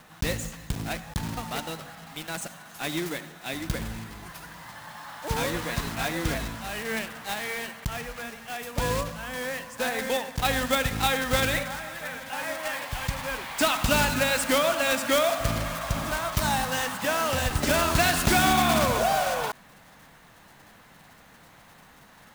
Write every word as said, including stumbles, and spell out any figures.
This, right? Mano, minasan, are you ready? Are you ready? Are you ready? Are you ready? Are you ready? Are you ready? Are you ready? Are you ready? Are you ready? Stay more. Are you ready? Are you ready? Are you ready? Are you ready? Top line, let's go, let's go. Top line, let's go, let's go. Let's go.